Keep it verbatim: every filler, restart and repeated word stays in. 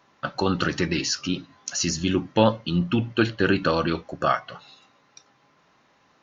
Contro i tedeschi si sviluppò in tutto il territorio occupato.